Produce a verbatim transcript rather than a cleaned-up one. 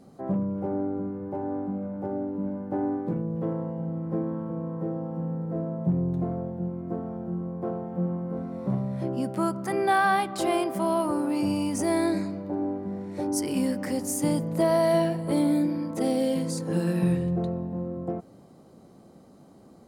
You booked the night train for a reason, so you could sit there in this hurt.